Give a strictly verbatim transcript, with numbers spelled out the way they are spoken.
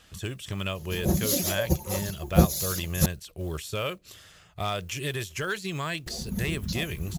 Hoops coming up with Coach Mack in about thirty minutes or so. Uh, it is Jersey Mike's Day of Giving,